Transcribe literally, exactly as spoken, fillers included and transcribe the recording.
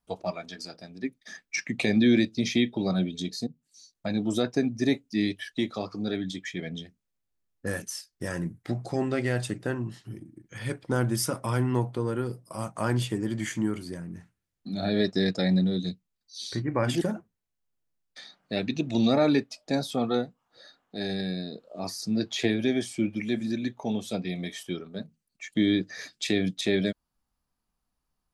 toparlanacak zaten direkt. Çünkü kendi ürettiğin şeyi kullanabileceksin. Hani bu zaten direkt e, Türkiye'yi kalkındırabilecek bir şey bence. Evet, yani bu konuda gerçekten hep neredeyse aynı noktaları, a- aynı şeyleri düşünüyoruz yani. Ya evet evet aynen öyle. Peki Bir de başka? ya bir de bunları hallettikten sonra e, aslında çevre ve sürdürülebilirlik konusuna değinmek istiyorum ben. Çünkü çevre, çevre